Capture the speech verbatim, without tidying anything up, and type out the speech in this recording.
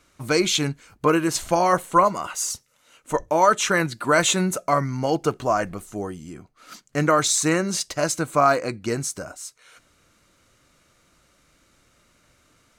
salvation, but it is far from us. For our transgressions are multiplied before you, and our sins testify against us.